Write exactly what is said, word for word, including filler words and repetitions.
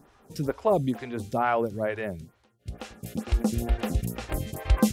to the club, you can just dial it right in.